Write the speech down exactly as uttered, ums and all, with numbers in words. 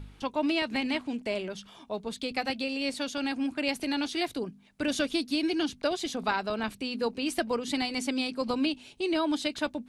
νοσοκομεία δεν έχουν τέλος, όπως και οι καταγγελίες όσων έχουν χρειαστεί να νοσηλευτούν. Προσοχή, κίνδυνος πτώσης οβάδων. Αυτή η ειδοποίηση θα μπορούσε να είναι σε μια οικοδομή, είναι όμως έξω από